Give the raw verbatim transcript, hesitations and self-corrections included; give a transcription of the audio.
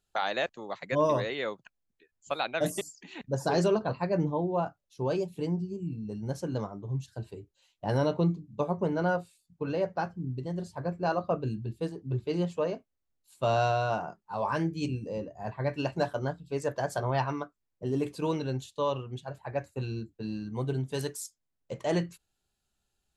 فعالات وحاجات اه كيميائيه وبتاع. صلي على النبي. بس بس عايز اقول لك على حاجه، ان هو شويه فريندلي للناس اللي ما عندهمش خلفيه. يعني انا كنت بحكم ان انا في الكليه بتاعتي بندرس حاجات ليها علاقه بال- بالفيزياء بالفيزياء شويه. ف او عندي ال- ال- الحاجات اللي احنا اخدناها في الفيزياء بتاعت ثانويه عامه، الالكترون، الانشطار، مش عارف حاجات في ال في المودرن فيزيكس اتقالت